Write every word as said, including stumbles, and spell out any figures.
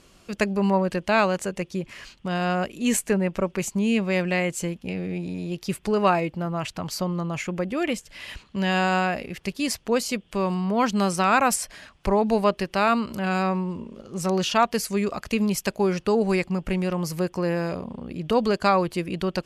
так би мовити, та, але це такі е, істини прописні, виявляється, які впливають на наш там сон, на нашу бадьорість. Е, і в такий спосіб можна зараз пробувати та, е, залишати свою активність такою ж довго, як ми, приміром, звикли і до блекаутів, і до так,